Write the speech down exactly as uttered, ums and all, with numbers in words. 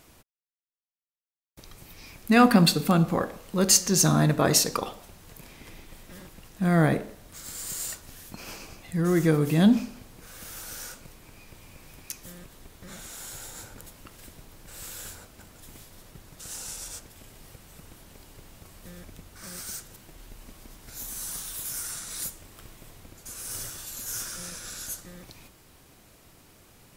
Now comes the fun part. Let's design a bicycle. All right. Here we go again.